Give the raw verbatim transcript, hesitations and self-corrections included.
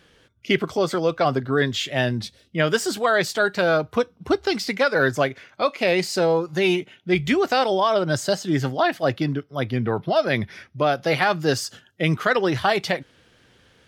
keep a closer look on the Grinch. And, you know, this is where I start to put, put things together. It's like, okay, so they, they do without a lot of the necessities of life, like in, like indoor plumbing, but they have this incredibly high tech